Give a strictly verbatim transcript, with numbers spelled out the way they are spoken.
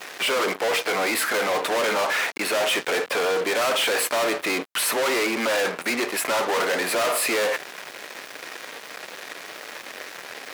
želim pošteno, iskreno, otvoreno izaći pred birače, staviti svoje ime, vidjeti snagu organizacije